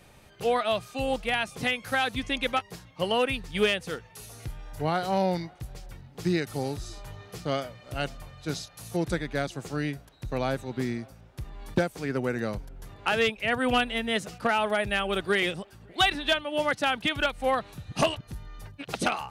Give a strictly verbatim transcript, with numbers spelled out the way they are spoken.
or a full gas tank crowd? You think about Haloti, you answered. Well, I own vehicles, so I just full tank of gas for free for life will be definitely the way to go. I think everyone in this crowd right now would agree. Ladies and gentlemen, one more time, give it up for Haloti.